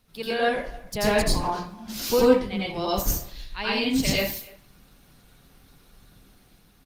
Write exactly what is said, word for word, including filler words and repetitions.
Killer Judge on Food Network's Iron Chef